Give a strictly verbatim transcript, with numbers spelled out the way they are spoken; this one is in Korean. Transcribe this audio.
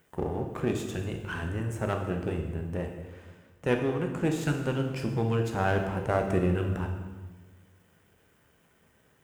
꼭 크리스천이 아닌 사람들도 있는데 대부분의 크리스천들은 죽음을 잘 받아들이는 반